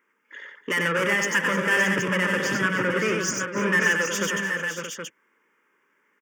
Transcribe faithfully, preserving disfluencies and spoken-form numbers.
La novela está contada en primera persona por Grace, un narrador sospechoso.